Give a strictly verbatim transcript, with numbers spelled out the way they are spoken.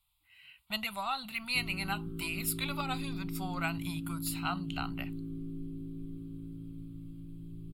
Men det var aldrig meningen att det skulle vara huvudfåran i Guds handlande.